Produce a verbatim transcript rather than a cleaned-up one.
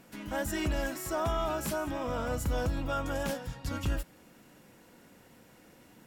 از این احساسم و از قلبمه تو که